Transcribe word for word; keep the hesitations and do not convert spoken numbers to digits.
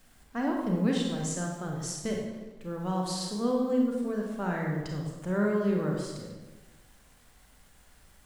I often wished myself on a spit to revolve slowly before the fire until thoroughly roasted.